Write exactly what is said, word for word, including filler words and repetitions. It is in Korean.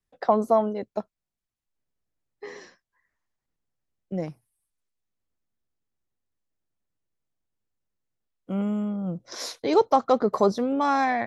감사합니다. 네. 음, 이것도 아까 그 거짓말